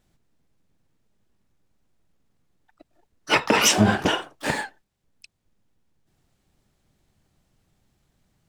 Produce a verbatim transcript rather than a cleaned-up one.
やっぱりそうなんだ。